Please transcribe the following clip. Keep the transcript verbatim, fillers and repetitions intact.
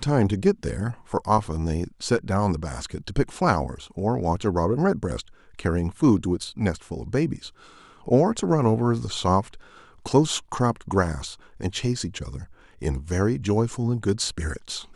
time to get there, for often they set down the basket to pick flowers or watch a robin redbreast carrying food to its nest full of babies, or to run over the soft, close-cropped grass and chase each other in very joyful and good spirits.